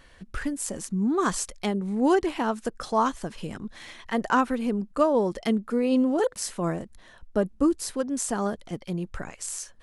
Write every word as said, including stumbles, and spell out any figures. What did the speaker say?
The princess must and would have the cloth of him, and offered him gold and green woods for it, but Boots wouldn't sell it at any price.